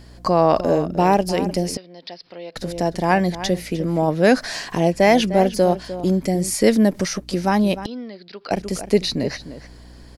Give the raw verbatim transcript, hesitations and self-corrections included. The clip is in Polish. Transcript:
Tylko bardzo intensywny czas projektów teatralnych czy filmowych, ale też bardzo intensywne poszukiwanie innych dróg artystycznych.